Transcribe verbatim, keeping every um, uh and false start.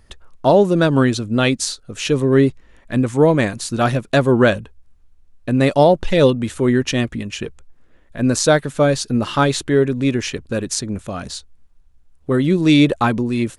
all the memories of knights, of chivalry, and of romance that I have ever read, and they all paled before your championship, and the sacrifice and the high-spirited leadership that it signifies. Where you lead, I believe,